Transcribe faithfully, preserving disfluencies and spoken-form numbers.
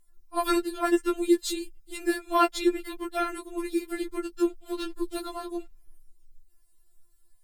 அவரது அடுத்த முயற்சி இந்த மாற்றியமைக்கப்பட்ட அணுகுமுறையை வெளிப்படுத்தும் முதல் புத்தகமாகும்.